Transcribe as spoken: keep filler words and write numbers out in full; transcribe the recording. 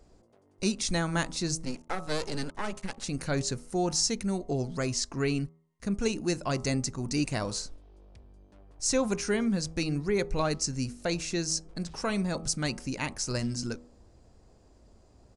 Each now matches the other in an eye-catching coat of Ford Signal or Race Green, complete with identical decals. Silver trim has been reapplied to the fascias and chrome helps make the axle ends look